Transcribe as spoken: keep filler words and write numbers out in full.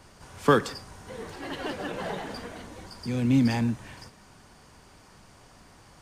Furt. You and me, man.